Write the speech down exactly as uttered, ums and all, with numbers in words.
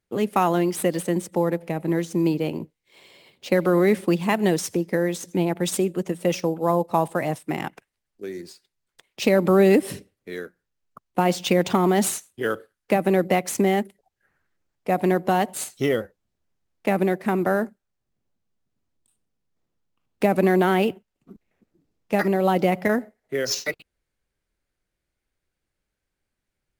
following Citizens Board of Governors meeting. Chair Brewer, if we have no speakers, may I proceed with official roll call for F MAP? Please. Chair Baroof. Here. Vice Chair Thomas. Here. Governor Beck-Smith. Governor Butts. Here. Governor Cumber. Governor Knight. Governor Lydecker. Here.